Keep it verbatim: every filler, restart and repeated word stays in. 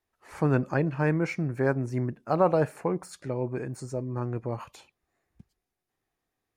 Von den Einheimischen werden sie mit allerlei Volksglaube in Zusammenhang gebracht.